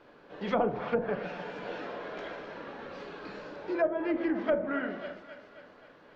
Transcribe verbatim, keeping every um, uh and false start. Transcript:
Il va le faire. Il avait dit qu'il ne le ferait plus.